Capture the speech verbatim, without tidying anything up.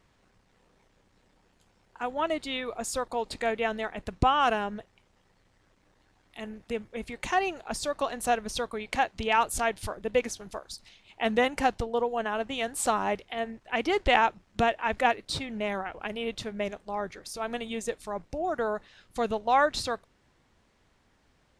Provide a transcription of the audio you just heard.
I want to do a circle to go down there at the bottom, and the, if you're cutting a circle inside of a circle, you cut the outside first, the biggest one first, and then cut the little one out of the inside. And I did that, but I've got it too narrow. I needed to have made it larger, so I'm going to use it for a border for the large circle.